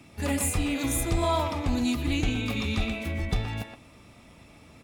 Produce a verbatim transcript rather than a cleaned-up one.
красивым словом не плели.